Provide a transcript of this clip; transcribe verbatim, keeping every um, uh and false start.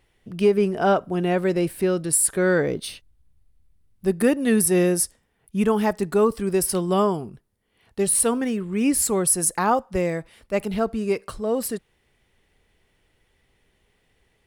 giving up whenever they feel discouraged. The good news is you don't have to go through this alone. There's so many resources out there that can help you get closer